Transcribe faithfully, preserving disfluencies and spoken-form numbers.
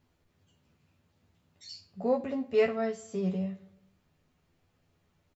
гоблин первая серия